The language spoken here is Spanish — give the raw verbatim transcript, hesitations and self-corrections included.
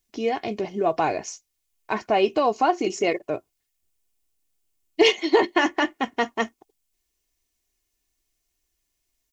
líquida, entonces lo apagas. Hasta ahí todo fácil, ¿cierto?